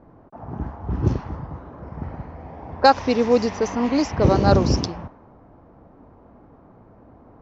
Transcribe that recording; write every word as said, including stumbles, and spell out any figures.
как переводится с английского на русский